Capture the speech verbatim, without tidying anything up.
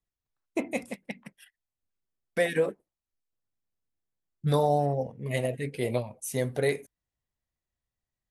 Pero no, imagínate que no, siempre